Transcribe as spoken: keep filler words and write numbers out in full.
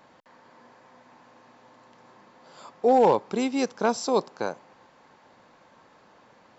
о привет красотка